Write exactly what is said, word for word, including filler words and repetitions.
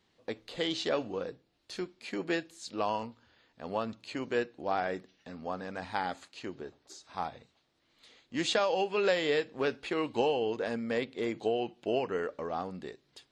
acacia wood, two cubits long and one cubit wide and one and a half cubits high. You shall overlay it with pure gold and make a gold border around it.